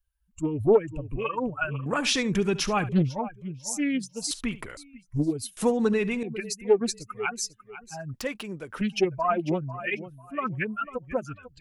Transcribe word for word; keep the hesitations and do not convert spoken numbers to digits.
To avoid the blow and rushing to the tribunal, seized the speaker, who was fulminating against the aristocrats, and taking the creature by one leg, flung him at the president.